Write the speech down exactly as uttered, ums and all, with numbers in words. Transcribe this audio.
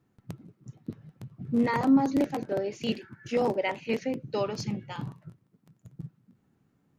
Nada más le faltó decir: "Yo, gran jefe Toro Sentado".